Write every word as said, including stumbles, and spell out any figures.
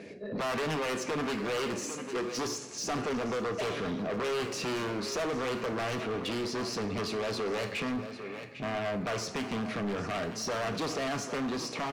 But anyway, it's going to be great. It's, it's just something a little different, a way to celebrate the life of Jesus and his resurrection uh, by speaking from your heart. So I've just asked them, just try